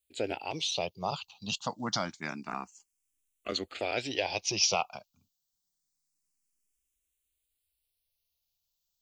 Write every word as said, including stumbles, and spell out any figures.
seine Amtszeit macht, nicht verurteilt werden darf. Also quasi, er hat sich sa